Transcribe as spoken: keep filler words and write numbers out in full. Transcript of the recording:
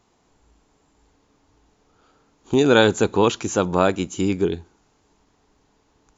мне нравятся кошки собаки тигры